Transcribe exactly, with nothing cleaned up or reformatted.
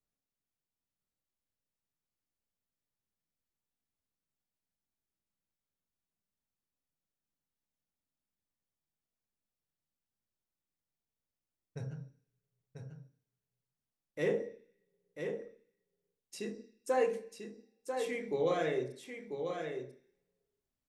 哎哎，其在其在去国外去国外